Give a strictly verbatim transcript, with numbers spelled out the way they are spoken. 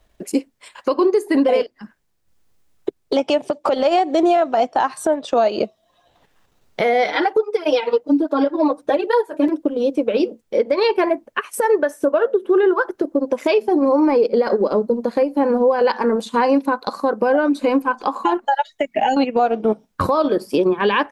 فكنت السندريلا. لكن في الكلية الدنيا بقت أحسن شوية. آه، انا كنت يعني كنت طالبة مغتربة، فكانت كليتي بعيد، الدنيا كانت احسن، بس برضو طول الوقت كنت خايفة ان هم يقلقوا، او كنت خايفة ان هو لا انا مش هينفع اتأخر بره، مش هينفع اتأخر خدت راحتك قوي برضو. خالص، يعني على العكس